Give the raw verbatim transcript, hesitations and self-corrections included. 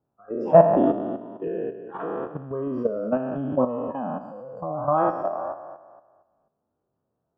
It's hefty. It weighs uh, nineteen point eight pounds. It's on the high side.